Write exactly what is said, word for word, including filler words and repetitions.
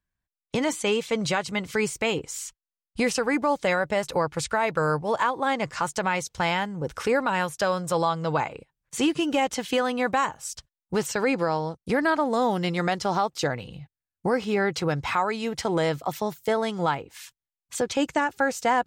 in a safe and judgment-free space. Your Cerebral therapist or prescriber will outline a customized plan with clear milestones along the way, so you can get to feeling your best. With Cerebral, you're not alone in your mental health journey. We're here to empower you to live a fulfilling life. So take that first step